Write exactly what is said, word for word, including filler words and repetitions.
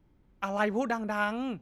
อะไรพูดดังๆ